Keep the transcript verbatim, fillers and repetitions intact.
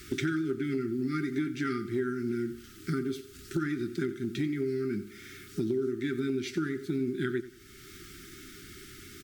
Carol are doing a mighty good job here, and uh, I just pray that they'll continue on, and the Lord will give them the strength and everything.